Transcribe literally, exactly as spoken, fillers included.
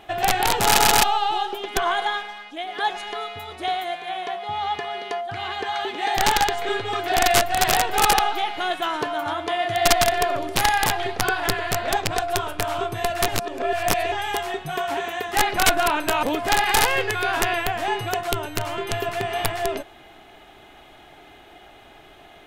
बोली ज़हरा ये अश्क मुझे दे दो, बोली ज़हरा ये अश्क मुझे दे दो, ये खजाना मेरे हुसैन का है, ये खजाना मेरे सुहैल का है, ये खजाना हुसैन का है, ये खजाना मेरे।